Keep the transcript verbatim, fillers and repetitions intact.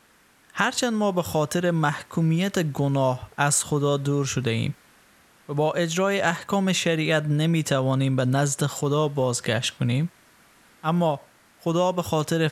هرچند ما به خاطر محکومیت گناه از خدا دور شده ایم و با اجرای احکام شریعت نمی توانیم به نزد خدا بازگشت کنیم، اما خدا به خاطر